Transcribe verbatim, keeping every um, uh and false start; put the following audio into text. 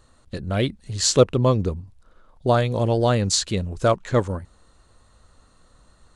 At night he slept among them, lying on a lion's skin without covering.